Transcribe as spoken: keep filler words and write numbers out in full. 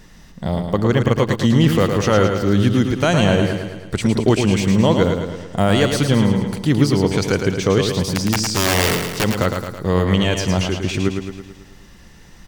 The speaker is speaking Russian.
Поговорим про то, какие мифы окружают еду и питание, а их почему-то очень-очень много, и обсудим, какие вызовы вообще стоят перед человечеством в связи с тем, как меняются наши пищевые